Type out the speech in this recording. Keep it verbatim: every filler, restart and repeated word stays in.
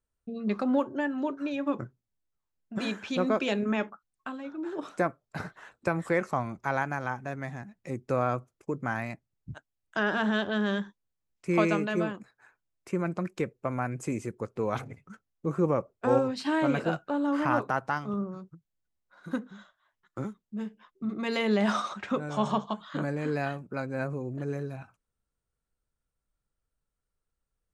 เดี๋ยวก็มุดนั่นมุดนี่แบบดีดพิแล้วก็นเปลี่ยนแมปอะไรก็ไม่รู้จำจำเควสของอารานาระได้ไหมฮะไอตัวพูดไม้อะอ่าอ่าฮะอ่าฮะพที่อจำได้ที่บ้างที่มันต้องเก็บประมาณสี่สิบกว่าตัวก็คือแบบเออโอ้ใช่ตอนนั้นคือแล้วแล้วเราก็หาแบบตาตั้ง เออ ไม่ไม่เล่นแล้วถูเออกพอไม่เล่นแล้วเราจะโหไม่เล่นแล้ว